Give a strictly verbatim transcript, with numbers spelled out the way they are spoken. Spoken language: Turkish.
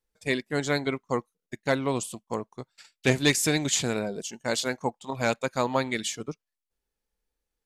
Tehlike önceden görüp korku, dikkatli olursun korku. Reflekslerin güçlenir herhalde. Çünkü her şeyden korktuğunun hayatta kalman gelişiyordur.